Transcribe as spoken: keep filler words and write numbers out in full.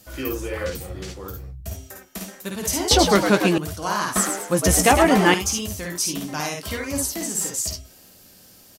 feels there is really important. The potential for cooking with glass was discovered in nineteen thirteen by a curious physicist.